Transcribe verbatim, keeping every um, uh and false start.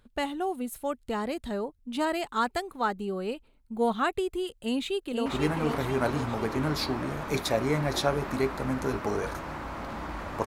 પહેલો વિસ્ફોટ ત્યારે થયો જ્યારે આતંકવાદીઓએ ગૌહાટીથી એંશી કિલોમીટર